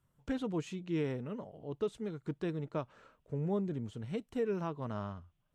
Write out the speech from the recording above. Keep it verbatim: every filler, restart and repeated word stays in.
옆에서 보시기에는 어떻습니까? 그때 그러니까 공무원들이 무슨 해태를 하거나